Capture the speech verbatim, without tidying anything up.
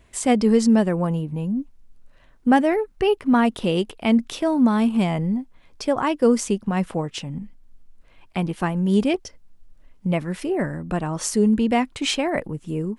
said to his mother one evening, "Mother, bake my cake and kill my hen till I go seek my fortune. And if I meet it, never fear, but I'll soon be back to share it with you."